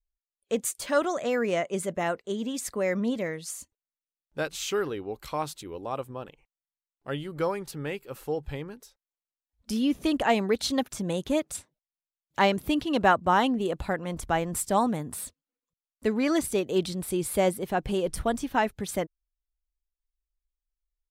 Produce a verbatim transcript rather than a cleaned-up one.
Its total area is about eighty square meters. That surely will cost you a lot of money. Are you going to make a full payment? Do you think I am rich enough to make it? I am thinking about buying the apartment by installments. The real estate agency says if I pay a twenty-five percent